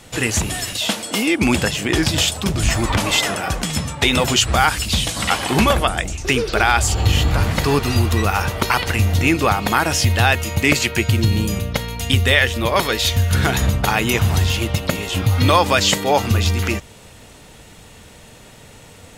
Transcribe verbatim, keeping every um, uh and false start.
presentes. E muitas vezes tudo junto e misturado. Tem novos parques, a turma vai. Tem praças, tá todo mundo lá, aprendendo a amar a cidade desde pequenininho. Ideias novas? Aí é com a gente mesmo. Novas formas de pensar.